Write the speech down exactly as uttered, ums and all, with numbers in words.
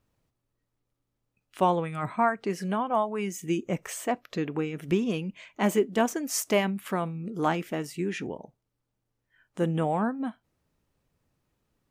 Following our heart is not always the accepted way of being, as it doesn't stem from life as usual. The norm